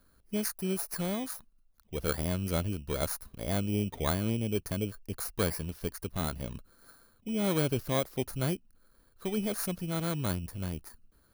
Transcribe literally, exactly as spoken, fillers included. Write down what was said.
Yes, please, Charles? With her hands on his breast, and the inquiring and attentive expression fixed upon him. We are rather thoughtful tonight, for we have something on our mind tonight.